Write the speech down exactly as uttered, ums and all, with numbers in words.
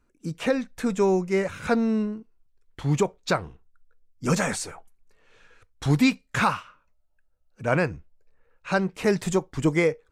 이 켈트족의 한 부족장 여자였어요. 부디카라는 한 켈트족 부족의